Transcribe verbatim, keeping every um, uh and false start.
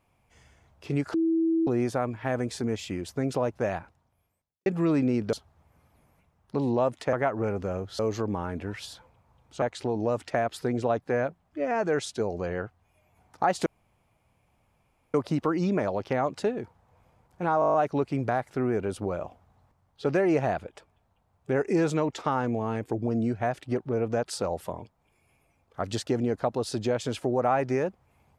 Can you please? I'm having some issues. Things like that. It really need those. Little love tap. I got rid of those. Those reminders. So little love taps, things like that. Yeah, they're still there. I still keep her email account too. And I like looking back through it as well. So there you have it. There is no timeline for when you have to get rid of that cell phone. I've just given you a couple of suggestions for what I did.